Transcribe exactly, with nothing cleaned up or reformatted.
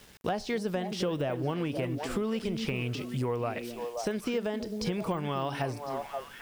Last year's event showed that one weekend truly can change your life. Since the event, Tim Cornwell has